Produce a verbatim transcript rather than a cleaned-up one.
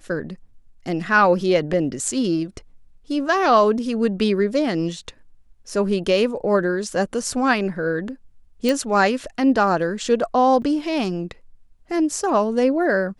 Stratford, and how he had been deceived, he vowed he would be revenged. So he gave orders that the swineherd, his wife and daughter should all be hanged, and so they were.